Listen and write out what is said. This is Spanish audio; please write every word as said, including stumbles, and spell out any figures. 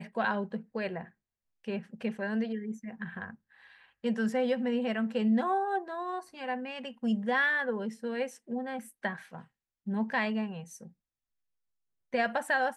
escu- autoescuela, que, que fue donde yo hice, ajá. Y entonces ellos me dijeron que no, no, señora Mary, cuidado, eso es una estafa, no caiga en eso. ¿Te ha pasado